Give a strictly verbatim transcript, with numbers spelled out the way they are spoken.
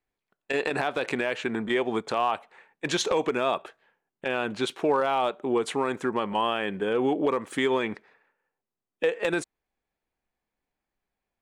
and, and have that connection and be able to talk and just open up and just pour out what's running through my mind, uh, what I'm feeling. And it's